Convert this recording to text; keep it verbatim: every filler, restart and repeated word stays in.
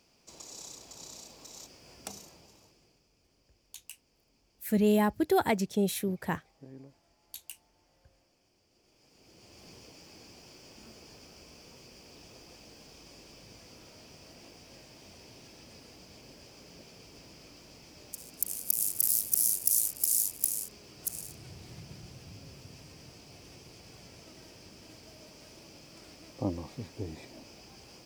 Fure ya fito a jikin shuka. Parnassus değişiyor.